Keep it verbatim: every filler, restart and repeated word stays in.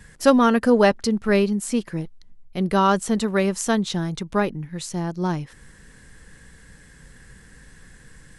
So Monica wept and prayed in secret, and God sent a ray of sunshine to brighten her sad life.